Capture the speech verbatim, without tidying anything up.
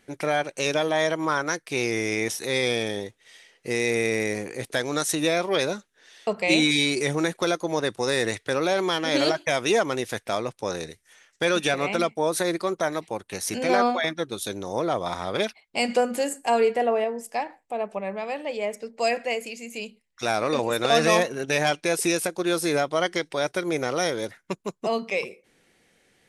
entrar era la hermana que es, eh, eh, está en una silla de ruedas Ok. y es una escuela como de poderes, pero la hermana era la Ujú. que había manifestado los poderes. Pero Ok. ya no te la puedo seguir contando porque si te la No. cuento, entonces no la vas a ver. Entonces, ahorita la voy a buscar para ponerme a verla y ya después poderte decir si sí Claro, me lo bueno gustó o es de- no. de dejarte así esa curiosidad para que puedas terminarla de ver. Ok.